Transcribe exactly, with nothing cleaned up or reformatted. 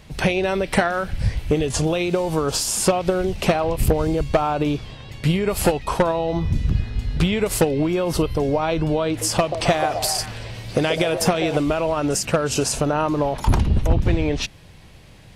paint on the car, and it's laid over a Southern California body. Beautiful chrome, beautiful wheels with the wide white hubcaps, and I gotta tell you, the metal on this car is just phenomenal. Opening and